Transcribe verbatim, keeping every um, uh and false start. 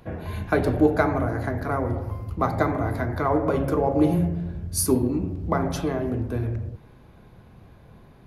hai chấm buộc camera khang krau bà camera khang krau bay crop ní zoom ban ngay mình tên